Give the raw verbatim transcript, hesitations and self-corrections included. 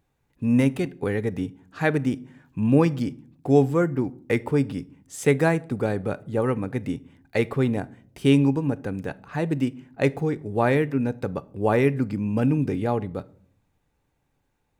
naked ꯑꯣꯏꯔꯒꯗꯤ ꯍꯥꯏꯕꯗꯤ ꯃꯣꯏꯒꯤ ꯀꯣꯚꯔꯗꯨ ꯑꯩꯈꯣꯏꯒꯤ ꯁꯦꯒꯥꯏ ꯇꯨꯒꯥꯏꯕ ꯌꯥꯎꯔꯝꯃꯒꯗꯤ ꯑꯩꯈꯣꯏꯅ ꯊꯦꯡꯉꯨꯕ ꯃꯇꯝꯗ ꯍꯥꯏꯕꯗꯤ ꯑꯩꯈꯣꯏ ꯋꯥꯌꯔꯗꯨ ꯅꯠꯇꯕ ꯋꯥꯌꯔꯗꯨꯒꯤ ꯃꯅꯨꯡꯗ ꯌꯥꯎꯔꯤꯕ